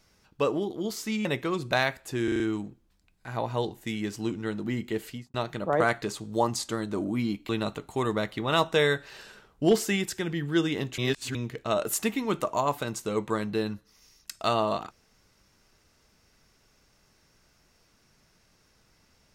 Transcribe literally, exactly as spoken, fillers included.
But we'll we'll see, and it goes back to how healthy is Luton during the week. If he's not going right. to practice once during the week, really not the quarterback, he went out there. We'll see. It's going to be really interesting. Uh, sticking with the offense, though, Brendan, uh,